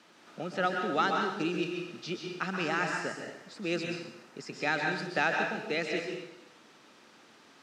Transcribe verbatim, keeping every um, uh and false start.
onde será autuado no crime de ameaça. Isso mesmo, esse caso inusitado que acontece